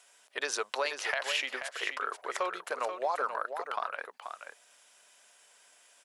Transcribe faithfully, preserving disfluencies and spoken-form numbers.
It is a blank half sheet of paper without even a watermark upon it.